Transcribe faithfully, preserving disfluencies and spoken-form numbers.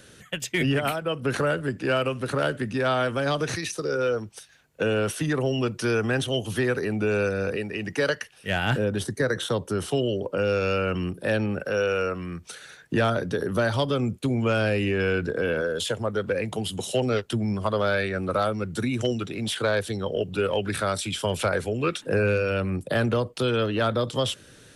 Natuurlijk. Ja, dat begrijp ik. Ja, dat begrijp ik. Ja, wij hadden gisteren uh, vierhonderd uh, mensen ongeveer in de, in, in de kerk. Ja. Uh, dus de kerk zat uh, vol. Uh, en uh, ja, de, wij hadden toen wij uh, de, uh, zeg maar de bijeenkomst begonnen, toen hadden wij een ruime driehonderd inschrijvingen op de obligaties van vijfhonderd. Uh, en dat, uh, ja, dat was